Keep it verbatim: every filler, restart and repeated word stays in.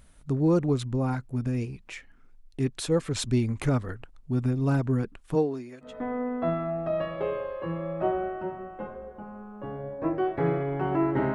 The wood was black with age, its surface being covered with elaborate foliage.